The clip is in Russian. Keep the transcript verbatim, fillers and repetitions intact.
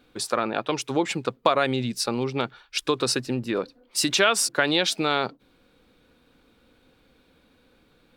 стороны, о том, что, в общем-то, пора мириться, нужно что-то с этим делать. Сейчас, конечно,